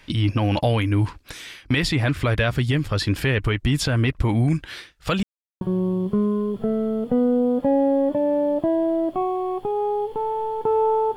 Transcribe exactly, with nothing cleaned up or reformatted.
i nogle år endnu. Messi han fløj derfor hjem fra sin ferie på Ibiza midt på ugen for lige